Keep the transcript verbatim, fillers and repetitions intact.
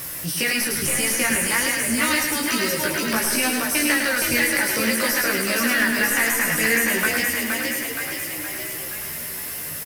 Ligera insuficiencia renal no es motivo de preocupación, en tanto los fieles católicos se reunieron en la plaza de San Pedro en el Valle